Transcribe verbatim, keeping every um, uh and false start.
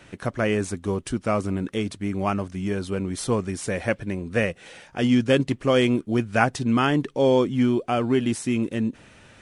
a couple of years ago, two thousand eight being one of the years when we saw this uh, happening there. Are you then deploying with that in mind, or you are really seeing an